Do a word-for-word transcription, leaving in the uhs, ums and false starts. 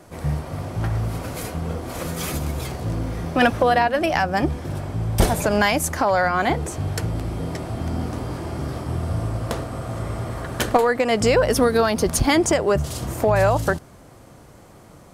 I'm going to pull it out of the oven. It has some nice color on it. What we're going to do is we're going to tent it with foil for